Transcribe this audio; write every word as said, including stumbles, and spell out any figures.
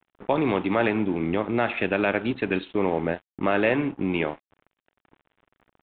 Il toponimo di Melendugno nasce dalla radice del suo nome, Melen-nio.